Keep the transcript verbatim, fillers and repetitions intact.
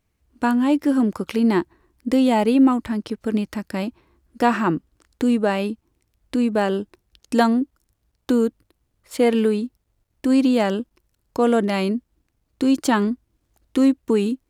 बाङाइ गोहोम खोख्लैना दैआरि मावथांखिफोरनि थाखाय गाहाम तुईबाई, तुईबाल, त्लंग, टुट, सेरलुई, तुईरियाल, कल'डाइन, तुईचां, तुईपुई